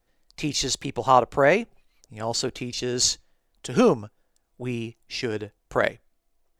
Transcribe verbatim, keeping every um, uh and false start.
teaches people how to pray. He also teaches to whom we should pray.